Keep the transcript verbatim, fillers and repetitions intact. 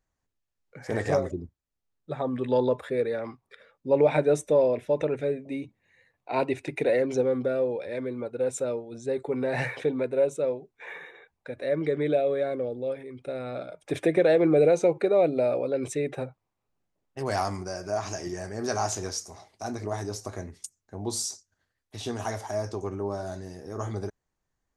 فينك يا عم كده؟ الحمد لله، الله بخير يا عم. والله الواحد يا اسطى الفترة اللي فاتت دي قعد يفتكر أيام زمان بقى وأيام المدرسة وإزاي كنا في المدرسة و... كانت أيام جميلة أوي يعني. والله أنت بتفتكر أيام المدرسة وكده ولا ولا نسيتها؟ ايوه يا عم، ده ده احلى ايام، ايام زي العسل يا اسطى. انت عندك الواحد يا اسطى كان كان بص، كانش يعمل حاجه في حياته غير اللي هو يعني يروح المدرسه